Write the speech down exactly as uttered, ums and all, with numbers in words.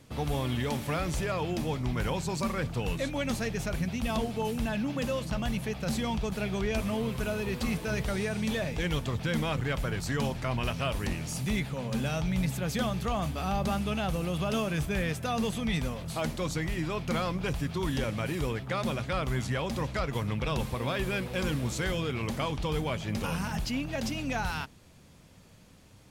Como en Lyon, Francia, hubo numerosos arrestos. En Buenos Aires, Argentina, hubo una numerosa manifestación contra el gobierno ultraderechista de Javier Milei. En otros temas, reapareció Kamala Harris. Dijo, la administración Trump ha abandonado los valores de Estados Unidos. Acto seguido, Trump destituye al marido de Kamala Harris y a otros cargos nombrados por Biden en el Museo del Holocausto de Washington. ¡Ah, chinga, chinga!